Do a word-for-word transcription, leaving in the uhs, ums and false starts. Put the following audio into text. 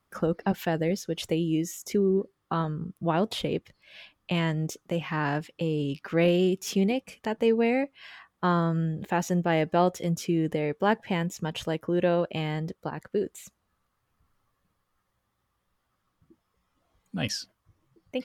cloak of feathers, which they use to um, wild shape. And they have a gray tunic that they wear, um, fastened by a belt into their black pants, much like Ludo, and black boots. Nice. Thank